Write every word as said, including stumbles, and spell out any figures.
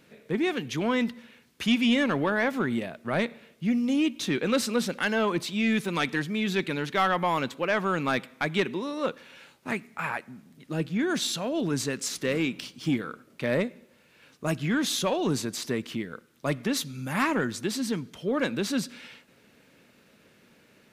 Maybe you haven't joined P V N or wherever yet, right? You need to. And listen, listen, I know it's youth and like there's music and there's Gaga Ball and it's whatever and like I get it. But look, like, I, like your soul is at stake here, okay? Like your soul is at stake here. Like this matters. This is important. This is